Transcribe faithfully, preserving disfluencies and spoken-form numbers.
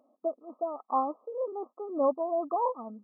but without Archie and Mister Noble are gone.